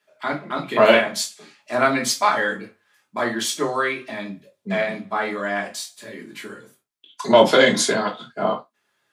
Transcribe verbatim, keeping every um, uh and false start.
I'm, I'm convinced, right. and I'm inspired by your story and mm-hmm. and by your ads, to tell you the truth. Well, thanks. Yeah, yeah.